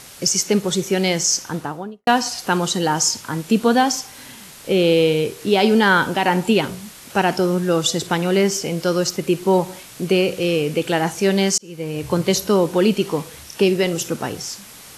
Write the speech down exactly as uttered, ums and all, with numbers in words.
existen posiciones antagónicas, estamos en las antípodas eh, y hay una garantía para todos los españoles en todo este tipo de eh, declaraciones y de contexto político que vive nuestro país.